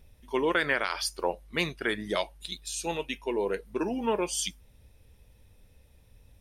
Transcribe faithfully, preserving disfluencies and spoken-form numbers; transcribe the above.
di colore nerastro, mentre gli occhi sono di colore bruno-rossiccio.